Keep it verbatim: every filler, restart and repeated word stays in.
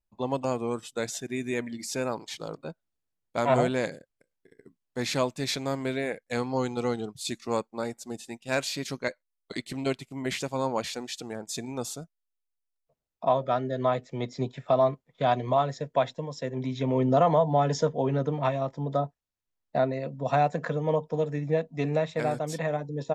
Hesaplama daha doğrusu dersleri diye bilgisayar almışlardı. Ben Aha. böyle beş altı yaşından beri M M O oyunları oynuyorum. Silk Road, Knight, Metin iki her şeye çok iki bin dört iki bin beşte falan başlamıştım yani. Senin nasıl? Abi ben de Knight, Metin iki falan yani maalesef başlamasaydım diyeceğim oyunlar ama maalesef oynadım hayatımı da yani bu hayatın kırılma noktaları dediğine- denilen şeylerden Evet. biri herhalde mesela